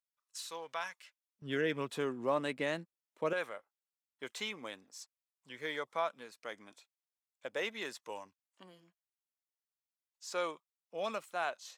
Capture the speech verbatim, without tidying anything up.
sore back, you're able to run again, whatever. Your team wins. You hear your partner is pregnant. A baby is born. Mm. So all of that